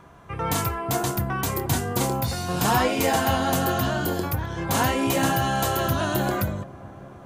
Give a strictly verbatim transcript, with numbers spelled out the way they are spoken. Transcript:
Haya, haya.